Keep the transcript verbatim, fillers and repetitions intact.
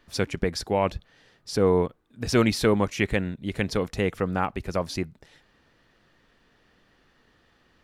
such a big squad. So there's only so much you can you can sort of take from that, because obviously